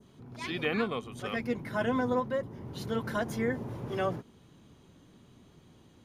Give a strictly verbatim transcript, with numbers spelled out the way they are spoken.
Yeah, See, Daniel knows what's like up. Like I could cut him a little bit, just little cuts here, you know.